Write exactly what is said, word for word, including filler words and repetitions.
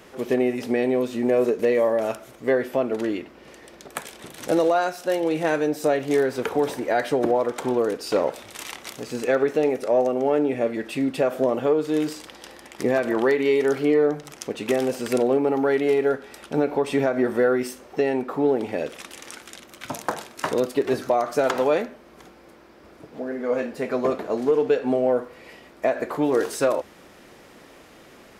with any of these manuals, you know that they are uh, very fun to read. And the last thing we have inside here is, of course, the actual water cooler itself. This is everything. It's all in one. You have your two Teflon hoses. You have your radiator here, which again, this is an aluminum radiator. And then, of course, you have your very thin cooling head. So let's get this box out of the way. We're going to go ahead and take a look a little bit more at the cooler itself.